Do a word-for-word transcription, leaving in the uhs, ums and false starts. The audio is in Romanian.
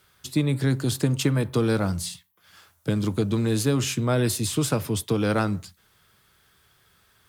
Creștinii cred că suntem cei mai toleranți. Pentru că Dumnezeu și mai ales Iisus a fost tolerant